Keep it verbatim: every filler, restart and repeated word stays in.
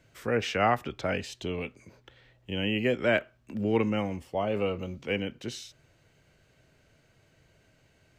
fresh aftertaste to it. You know, you get that watermelon flavour, and then it just